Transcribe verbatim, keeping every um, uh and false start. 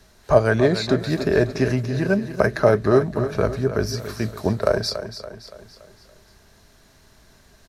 Parallel studierte er Dirigieren bei Karl Böhm und Klavier bei Siegfried Grundeis.